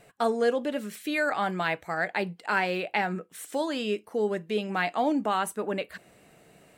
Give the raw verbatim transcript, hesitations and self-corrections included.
a little bit of a fear on my part. I, I am fully cool with being my own boss, but when it comes